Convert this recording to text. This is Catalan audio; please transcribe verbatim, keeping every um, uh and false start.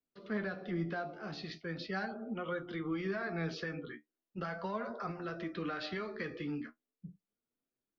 Pot fer activitat assistencial no retribuïda en el centre, d'acord amb la titulació que tinga.